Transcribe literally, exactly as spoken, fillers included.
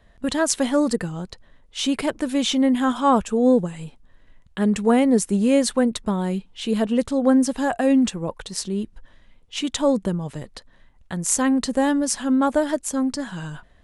But as for Hildegard, she kept the vision in her heart alway, and when, as the years went by, she had little ones of her own to rock to sleep, she told them of it, and sang to them as her mother had sung to her.